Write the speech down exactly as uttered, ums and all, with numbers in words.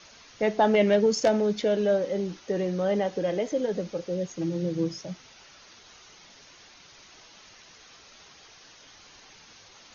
Que también me gusta mucho lo- el turismo de naturaleza y los deportes extremos me gustan.